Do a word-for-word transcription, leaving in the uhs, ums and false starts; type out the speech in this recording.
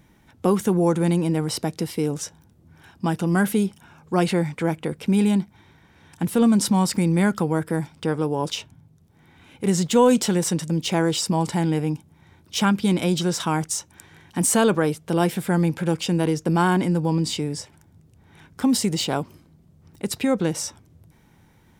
both award-winning in their respective fields. Michael Murphy, writer, director, chameleon, and film and small screen miracle worker, Dervla Walsh. It is a joy to listen to them cherish small-town living, champion ageless hearts, and celebrate the life-affirming production that is The Man in the Woman's Shoes. Come see the show. It's pure bliss.